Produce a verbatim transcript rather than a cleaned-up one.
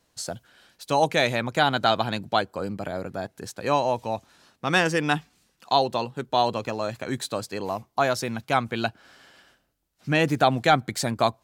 sen. Sitten on okei, okay, hei mä käännän täällä vähän niin kuin paikkoja ympäri ja yritän etsiä sitä. Joo, ok. Mä menen sinne autolla, hyppään autoon, kello on ehkä yksitoista illalla, aja sinne kämpille. Me etitään mun kämppiksen kanssa